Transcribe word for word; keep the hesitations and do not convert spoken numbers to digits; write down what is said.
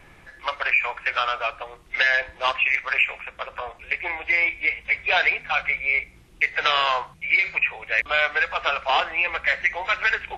मैं बड़े शौक से गाना गाता हूँ, मैं नात शरीफ बड़े शौक से पढ़ता हूँ, लेकिन मुझे ये आइडिया नहीं था कि ये इतना ये कुछ हो जाए। मैं मेरे पास अल्फाज नहीं है, मैं कैसे कहूँगा। मैंने इसको